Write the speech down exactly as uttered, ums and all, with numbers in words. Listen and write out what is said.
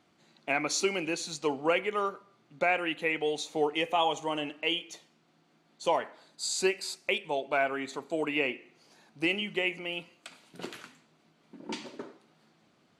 And I'm assuming this is the regular battery cables for if I was running eight, sorry, six eight volt batteries for forty-eight. Then you gave me